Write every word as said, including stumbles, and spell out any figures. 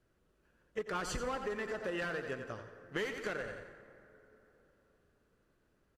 एक आशीर्वाद देने का तैयार है जनता, वेट कर रहे हैं।